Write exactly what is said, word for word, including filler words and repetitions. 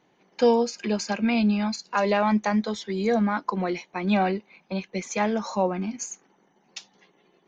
Todos los armenios hablaban tanto su idioma como el español, en especial los jóvenes.